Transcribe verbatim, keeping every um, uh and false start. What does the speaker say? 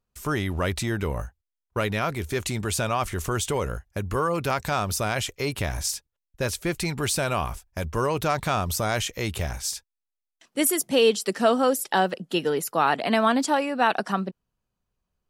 Free right to your door. Right now, get fifteen percent off your first order at burrow.com slash ACAST. That's fifteen percent off at burrow.com slash ACAST. This is Paige, the co-host of Giggly Squad, and I want to tell you about a company